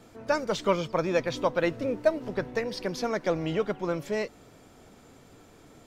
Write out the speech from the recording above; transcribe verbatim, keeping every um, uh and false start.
Tantes coses per dir d'aquesta òpera i tinc tan poquet temps que em sembla que el millor que podem fer